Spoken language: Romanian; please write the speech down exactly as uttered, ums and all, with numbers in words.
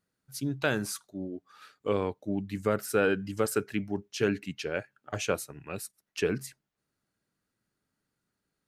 intens cu, cu diverse, diverse triburi celtice, așa se numesc, celți.